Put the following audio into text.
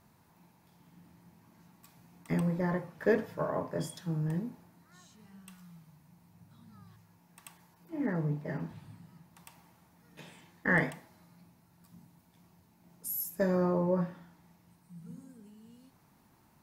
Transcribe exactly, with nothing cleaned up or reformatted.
And we got a good furl this time. There we go. All right. So